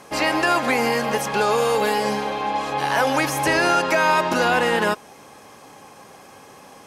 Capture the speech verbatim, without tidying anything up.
In the wind that's blowing, and we've still got blood in our